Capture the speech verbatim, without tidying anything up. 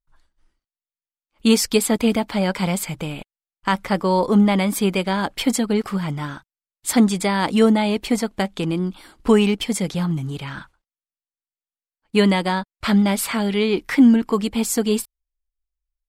예수께서 대답하여 가라사대 악하고 음란한 세대가 표적을 구하나 선지자 요나의 표적밖에는 보일 표적이 없느니라. 요나가 밤낮 사흘을 큰 물고기 뱃속에 있